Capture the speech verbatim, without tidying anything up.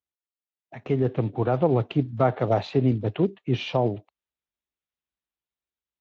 Aquella temporada l'equip va acabar sent imbatut i solt.